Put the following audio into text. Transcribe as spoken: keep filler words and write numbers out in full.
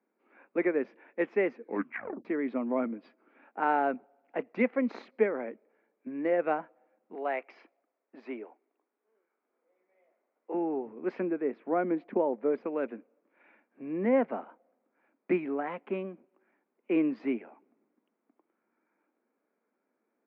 Look at this. It says, series on Romans, uh, a different spirit never lacks zeal. Oh, listen to this. Romans twelve, verse eleven. Never be lacking in zeal.